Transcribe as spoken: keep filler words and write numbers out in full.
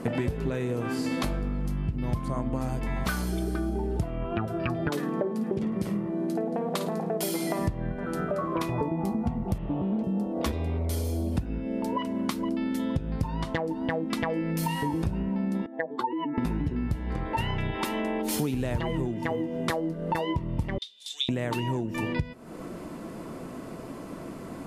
The big players, you know what I'm talking about? Free Larry Hoover. Free Larry Hoover.